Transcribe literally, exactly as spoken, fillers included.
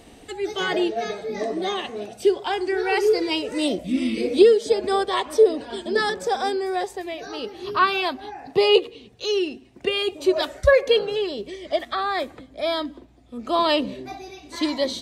Everybody not to underestimate me. You should know that too. Not to underestimate me. I am Big E. Big to the freaking E. And I am going to the